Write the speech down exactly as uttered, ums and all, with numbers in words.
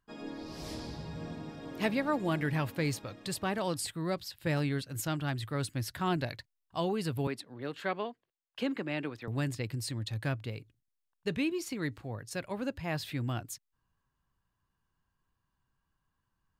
Have you ever wondered how Facebook, despite all its screw-ups, failures, and sometimes gross misconduct, always avoids real trouble? Kim Komando with your Wednesday Consumer Tech Update. The B B C reports that over the past few months,